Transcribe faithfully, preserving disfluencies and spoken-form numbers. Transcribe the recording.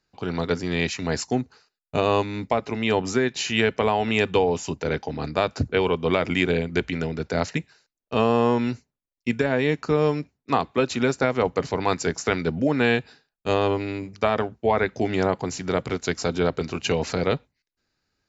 în magazine e și mai scump. patru mii optzeci e pe la o mie două sute recomandat, euro, dolar, lire, depinde unde te afli. Um, ideea e că na, plăcile astea aveau performanțe extrem de bune, um, dar oarecum era considerat prețul exagerat pentru ce oferă.